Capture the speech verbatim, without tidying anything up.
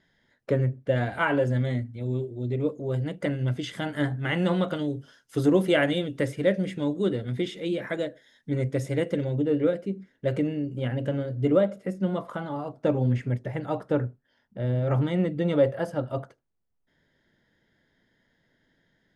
كانت آه، اعلى زمان، ودلوقتي وهناك كان مفيش خنقه، مع ان هم كانوا في ظروف يعني ايه، التسهيلات مش موجوده، مفيش اي حاجه من التسهيلات اللي موجوده دلوقتي، لكن يعني كانوا دلوقتي تحس ان هم في خنقه اكتر ومش مرتاحين اكتر، آه، رغم ان الدنيا بقت اسهل اكتر.